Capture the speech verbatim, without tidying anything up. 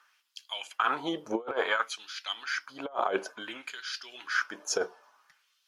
Auf Anhieb wurde er zum Stammspieler als linke Sturmspitze.